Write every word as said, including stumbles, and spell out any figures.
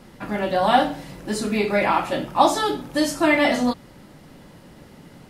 grenadilla, this would be a great option. Also, this clarinet is a little